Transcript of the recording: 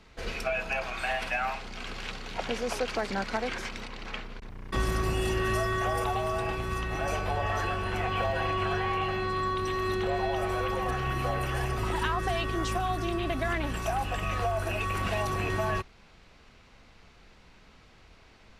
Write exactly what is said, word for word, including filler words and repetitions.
They have a man down. Does this look like narcotics? Alpha eight Control, do you need a gurney? Alpha two, Alpha eight Control, please.